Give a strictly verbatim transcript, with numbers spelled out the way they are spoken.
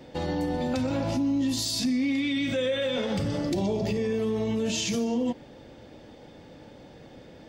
I can just see them walking on the shore.